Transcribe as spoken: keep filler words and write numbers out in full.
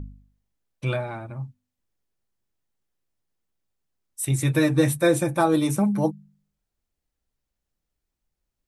Claro. Sí, sí, te, te- te- se estabiliza un poco.